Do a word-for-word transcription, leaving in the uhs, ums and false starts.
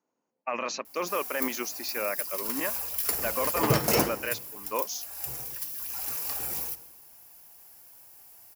Els receptors del Premi Justícia de Catalunya, d'acord amb l'article tres punt dos,